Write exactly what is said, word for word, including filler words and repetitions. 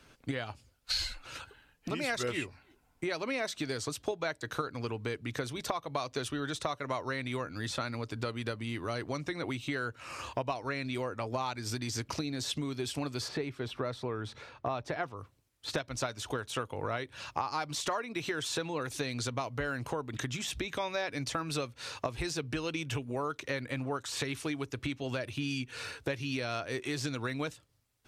Yeah. Let me ask special. you. Yeah, let me ask you this. Let's pull back the curtain a little bit because we talk about this. We were just talking about Randy Orton re-signing with the W W E, right? One thing that we hear about Randy Orton a lot is that he's the cleanest, smoothest, one of the safest wrestlers uh, to ever step inside the squared circle, right? Uh, I'm starting to hear similar things about Baron Corbin. Could you speak on that in terms of, of his ability to work and, and work safely with the people that he that he uh, is in the ring with?